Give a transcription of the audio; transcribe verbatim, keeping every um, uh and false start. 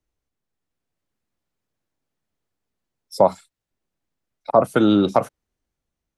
صح. حرف الحرف